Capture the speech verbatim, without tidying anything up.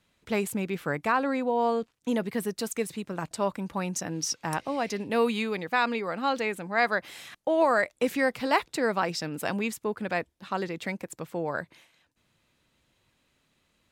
place maybe for a gallery wall, you know, because it just gives people that talking point and, uh, oh, I didn't know you and your family were on holidays and wherever. Or if you're a collector of items, and we've spoken about holiday trinkets before,